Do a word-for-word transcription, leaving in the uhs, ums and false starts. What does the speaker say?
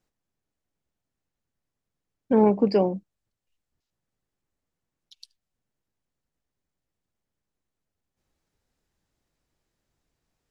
어, 그죠.